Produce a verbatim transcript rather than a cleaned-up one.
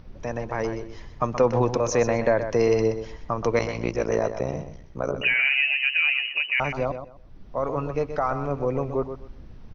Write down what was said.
कहते नहीं भाई हम तो भूतों से नहीं डरते, हम तो कहीं भी चले जाते हैं, मतलब आ जाओ और उनके कान में बोलूं गुड